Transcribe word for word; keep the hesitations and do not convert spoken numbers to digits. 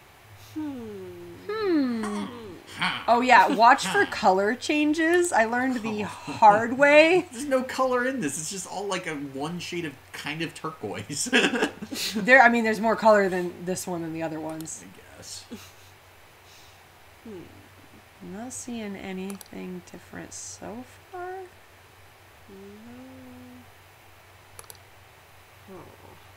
Hmm. Hmm. Oh yeah, watch for color changes. I learned the hard way. There's no color in this. It's just all like a one shade of kind of turquoise. There, I mean, there's more color than this one than the other ones. I guess. Hmm. I'm not seeing anything different so far. No. Oh.